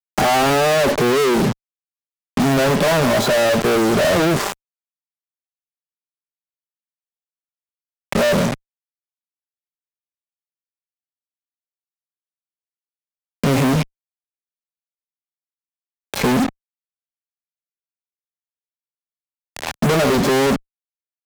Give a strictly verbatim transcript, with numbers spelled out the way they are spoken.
Ah, ok. Un montón, o sea, te dirá, uff. Claro. Ujú. Sí. Bueno, que tú